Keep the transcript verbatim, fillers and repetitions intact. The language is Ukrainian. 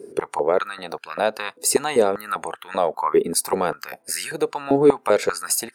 При поверненні до планети всі наявні на борту наукові інструменти. З їх допомогою перший з настільки